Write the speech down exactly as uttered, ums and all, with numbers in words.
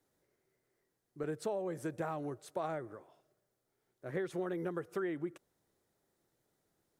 But it's always a downward spiral. Now here's warning number three. We